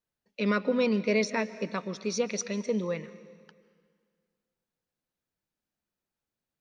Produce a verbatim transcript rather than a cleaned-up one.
Emakumeen interesak eta justiziak eskaintzen duena.